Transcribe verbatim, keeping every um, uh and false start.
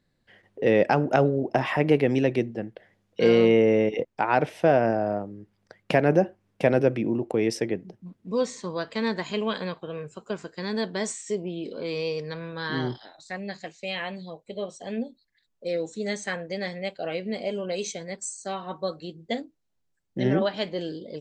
آه، او او حاجة جميلة جدا. اه. آه، عارفة كندا؟ كندا بيقولوا كويسة جدا. بص، هو كندا حلوة، أنا كنا بنفكر في كندا، بس بي... إيه لما مم. أخدنا خلفية عنها وكده وسألنا، إيه وفي ناس عندنا هناك قرايبنا قالوا العيشة هناك صعبة جدا. نمرة مم. واحد،